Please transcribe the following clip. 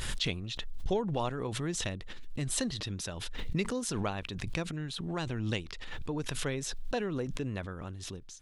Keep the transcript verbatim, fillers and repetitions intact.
changed, poured water over his head, and scented himself, Nicholas arrived at the governor's rather late, but with the phrase, better late than never, on his lips.